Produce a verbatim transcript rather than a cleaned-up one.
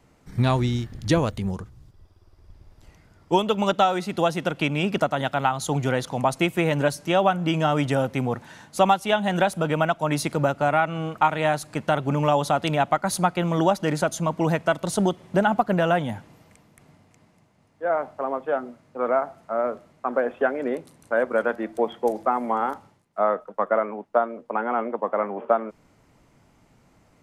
Ngawi, Jawa Timur. Untuk mengetahui situasi terkini, kita tanyakan langsung jurnalis Kompas T V Hendra Setiawan di Ngawi, Jawa Timur. Selamat siang Hendra, bagaimana kondisi kebakaran area sekitar Gunung Lawu saat ini? Apakah semakin meluas dari seratus lima puluh hektar tersebut dan apa kendalanya? Ya, selamat siang saudara. Uh, sampai siang ini saya berada di posko utama uh, kebakaran hutan, penanganan kebakaran hutan